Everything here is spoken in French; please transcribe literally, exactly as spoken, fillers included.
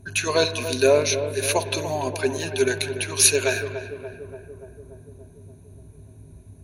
La culture culturelle du village est fortement imprégnée de la culture sérère.